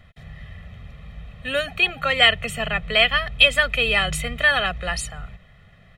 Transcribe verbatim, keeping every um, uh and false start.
L'últim collar que s'arreplega és el que hi ha al centre de la plaça.